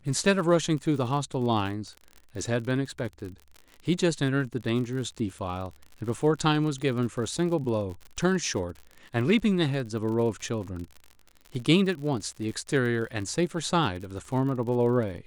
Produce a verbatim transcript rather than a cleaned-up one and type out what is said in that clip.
Instead of rushing through the hostile lines, as had been expected, he just entered the dangerous defile, and before time was given for a single blow, turned short, and leaping the heads of a row of children, he gained at once the exterior and safer side of the formidable array.